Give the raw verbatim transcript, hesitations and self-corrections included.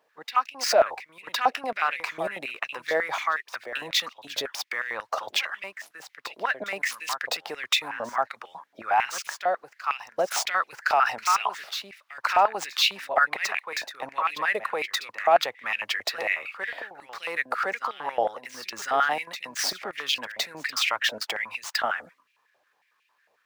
We're talking about, so, a, community we're talking about a community at the very heart of ancient Egypt's burial culture. What makes this particular, what makes this particular tomb remarkable, you ask? Let's start with Ka himself. Let's start with Ka himself. Ka was a chief architect, and what we might equate to a project manager today, who played a critical role in the design and supervision of tomb constructions during his time.